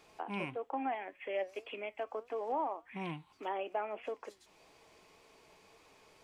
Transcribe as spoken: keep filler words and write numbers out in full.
うん、男がそうやって決めたことを毎晩遅く